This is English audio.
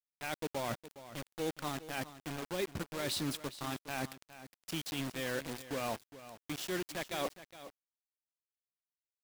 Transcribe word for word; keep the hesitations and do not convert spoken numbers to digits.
tackle bar, and full contact, and the right progressions for contact teaching there as well. Be sure to check out